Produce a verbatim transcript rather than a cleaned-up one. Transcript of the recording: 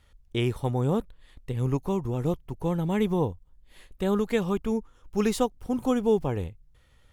এই সময়ত তেওঁলোকৰ দুৱাৰত টোকৰ নামাৰিব। তেওঁলোকে হয়তো পুলিচক ফোন কৰিবও পাৰে।